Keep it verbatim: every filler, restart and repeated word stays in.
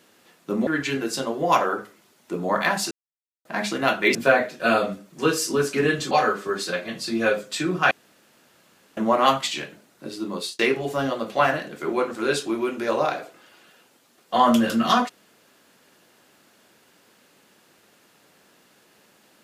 The more hydrogen that's in a water, the more acid. Actually, not basic. In fact, um, let's let's get into water for a second. So you have two hydrogen and one oxygen. This is the most stable thing on the planet. If it wasn't for this, we wouldn't be alive. On an oxygen,